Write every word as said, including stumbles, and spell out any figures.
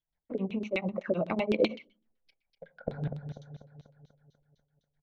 不仅听起来很可爱耶。